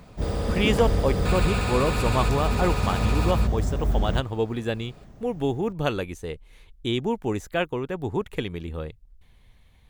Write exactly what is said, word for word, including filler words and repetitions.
ফ্ৰিজত অত্যধিক বৰফ জমা হোৱা আৰু পানী ওলোৱা সমস্যাটো সমাধান হ'ব বুলি জানি মোৰ বহুত ভাল লাগিছে। এইবোৰ পৰিষ্কাৰ কৰোঁতে বহুত খেলিমেলি হয়।